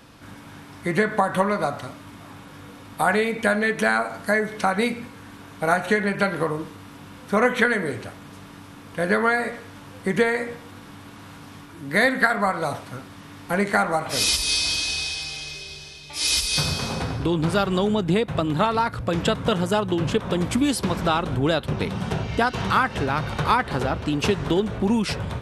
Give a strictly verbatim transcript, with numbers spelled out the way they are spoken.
इथे पाठवलं जातं आणि त्यांना इथल्या काही स्थानिक राजकीय नेत्यांकडून संरक्षणे मिळतात. त्याच्यामुळे इथे गैरकारभार जास्त आणि कारभार कमी. दोन हजार नऊ मध्ये पंधरा लाख पंच्याहत्तर हजार दोनशे पंचवीस मतदार धुळ्यात होते. त्यात आठ लाख आठ हजार तीनशे दोन पुरुष